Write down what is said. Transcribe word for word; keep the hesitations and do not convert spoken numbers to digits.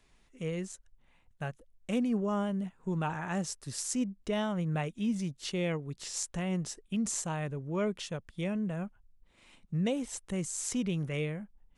is that anyone whom I ask to sit down in my easy chair which stands inside the workshop yonder may stay sitting there